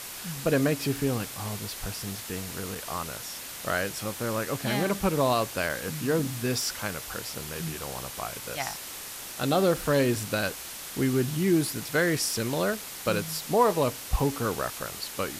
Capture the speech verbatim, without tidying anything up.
but it makes you feel like, oh, this person's being really honest, right? So if they're like, okay, yeah. I'm going to put it all out there. If you're this kind of person, maybe you don't want to buy this. Yeah. Another phrase that we would use that's very similar, but it's more of a poker reference, but